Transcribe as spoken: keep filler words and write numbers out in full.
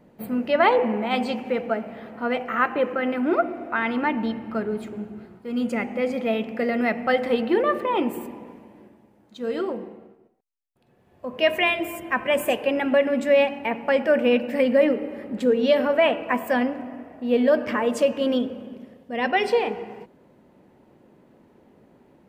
શું કહેવાય? Magic paper. હવે આ પેપરને હું પાણીમાં ડીપ કરું છું તો એની જાતે જ રેડ કલરનું એપલ થઈ ગયું ને ફ્રેન્ડ્સ, જોયું? ઓકે ફ્રેન્ડ્સ, આપણે સેકન્ડ નંબરનું જોઈએ. એપલ તો રેડ થઈ ગયું. જોઈએ હવે આ સન યલો થાય છે કે નહીં. બરાબર છે?